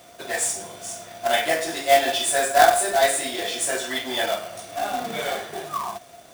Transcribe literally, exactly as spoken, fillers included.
the decimals. And I get to the end and she says, that's it? I say, yeah. She says, read me another.